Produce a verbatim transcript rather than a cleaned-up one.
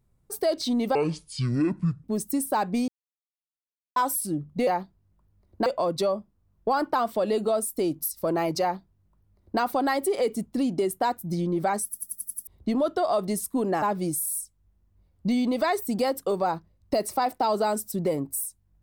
State University wey people still sabi ASUU dey na Ojo, one town for Lagos State for Naija. Na for nineteen eighty-three dey start the university. The motto of the school na service. The university get over thirty-five thousand students.